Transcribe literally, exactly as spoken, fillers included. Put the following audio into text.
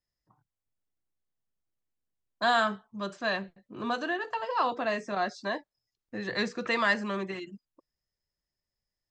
Ah, boto fé. No Madureira tá legal, parece, eu acho, né? Eu, já- eu escutei mais o nome dele.